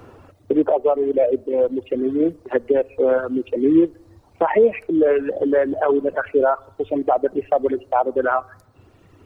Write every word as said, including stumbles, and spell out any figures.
ريد أزارو لاعب متميز، هداف متميز. صحيح في الآونة الأخيرة خصوصا بعد الإصابة التي تعرض لها